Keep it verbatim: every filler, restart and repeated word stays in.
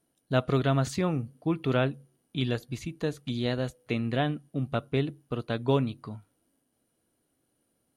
La programación cultural y las visitas guiadas tendrán un papel protagónico.